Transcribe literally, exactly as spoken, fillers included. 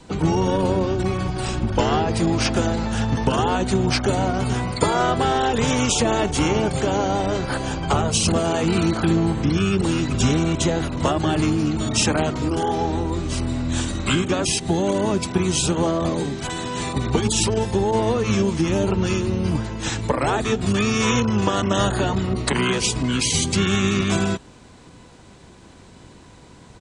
Батюшка, батюшка, помолись о детках, о своих любимых детях помолись, родной. И Господь призвал быть слугою верным, праведным монахом крест нести.